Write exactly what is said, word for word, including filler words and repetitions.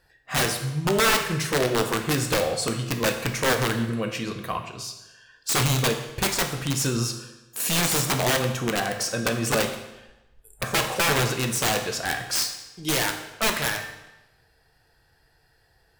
has more control over his doll, so he can, like, control her even when she's unconscious. So he, like, picks up the pieces, fuses them all into an axe, and then he's like, her core is inside this axe. Yeah, okay.